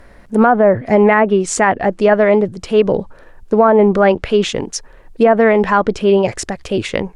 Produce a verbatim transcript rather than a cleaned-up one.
The mother and Maggie sat at the other end of the table, the one in blank patience, the other in palpitating expectation.